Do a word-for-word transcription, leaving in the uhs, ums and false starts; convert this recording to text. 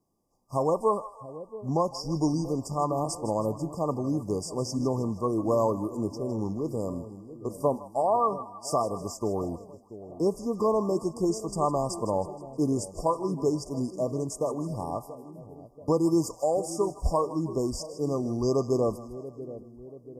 However, However much you believe in Tom Aspinall, and I do kind of believe this, unless you know him very well, you're in the training room with him, but from our side of the story, if you're going to make a case for Tom Aspinall, it is partly based in the evidence that we have, but it is also partly based in a little bit of